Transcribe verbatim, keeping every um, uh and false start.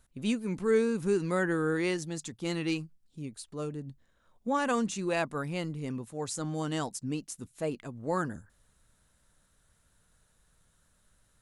If you can prove who the murderer is, Mister Kennedy," he exploded, "why don't you apprehend him before someone else meets the fate of Werner?"